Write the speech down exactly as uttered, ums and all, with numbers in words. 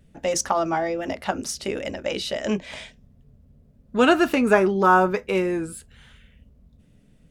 base calamari when it comes to innovation. One of the things I love is